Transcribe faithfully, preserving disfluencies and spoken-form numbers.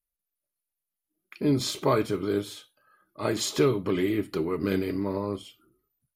In spite of this, I still believed there were men in Mars.